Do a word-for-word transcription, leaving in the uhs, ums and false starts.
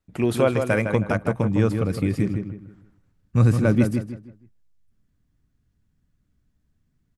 incluso al estar en contacto con Dios, por así decirlo. No sé si la has visto.